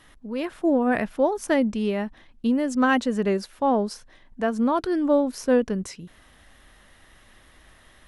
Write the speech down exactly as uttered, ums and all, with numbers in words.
Wherefore, a false idea, inasmuch as it is false, does not involve certainty.